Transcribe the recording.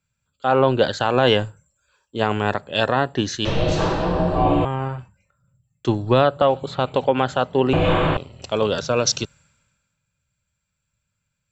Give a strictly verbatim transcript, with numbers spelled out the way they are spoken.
Kalau nggak salah ya, yang merek Era di sini dua atau satu koma satu lima kalau nggak salah segitu.